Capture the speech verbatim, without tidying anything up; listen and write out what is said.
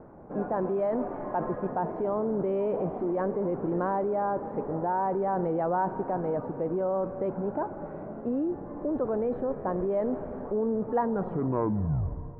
Y también participación de estudiantes de primaria, secundaria, media básica, media superior, técnica, y junto con ellos también un plan nacional